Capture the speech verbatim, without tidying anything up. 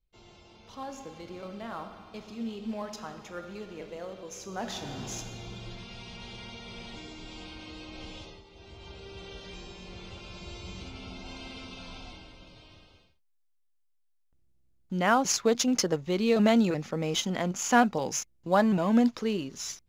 Pause the video now if you need more time to review the available selections. Now switching to the video menu information and samples. One moment please.